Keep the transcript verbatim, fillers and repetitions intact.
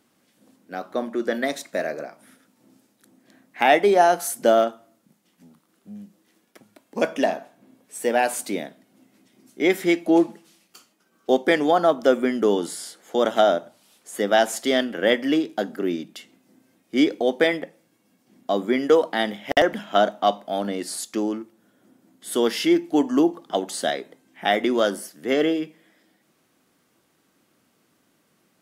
Now come to the next paragraph. Hardy asks the butler, Sebastian, if he could open one of the windows for her. Sebastian readily agreed. He opened a window and helped her up on a stool so she could look outside. Hardy was very